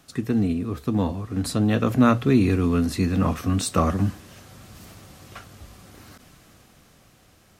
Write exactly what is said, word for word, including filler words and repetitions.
gyda ni wrth y môr yn syniad ofnadwy i rywun sydd yn offro'n storm.